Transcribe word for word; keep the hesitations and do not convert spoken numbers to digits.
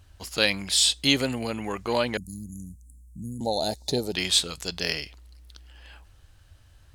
things even when we're going about normal activities of the day.